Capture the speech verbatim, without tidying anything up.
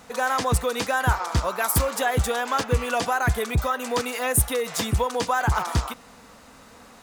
Ghana Moscow ni Ghana. Oga soja ejo e ma gbe mi lo para ke mi kon ni mo ni S K G bo mo para.